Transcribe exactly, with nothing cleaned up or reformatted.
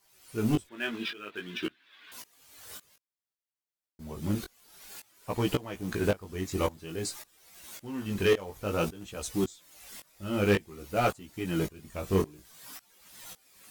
să nu spuneam niciodată minciuni. Mormânt. Apoi, tocmai când credea că băieții l-au înțeles, unul dintre ei a oftat adânc și a spus: în regulă, dați-i câinele predicatorului.